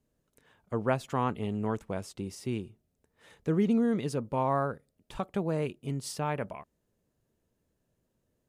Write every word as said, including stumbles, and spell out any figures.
a restaurant in Northwest D C. The reading room is a bar tucked away inside a bar.